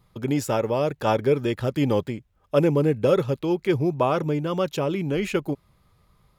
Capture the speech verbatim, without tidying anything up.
આગની સારવાર કારગર દેખાતી નહોતી અને મને ડર હતો કે હું બાર મહિનામાં ચાલી નહીં શકું.